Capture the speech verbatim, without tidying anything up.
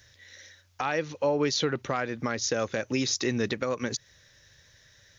I've always sort of prided myself, at least in the development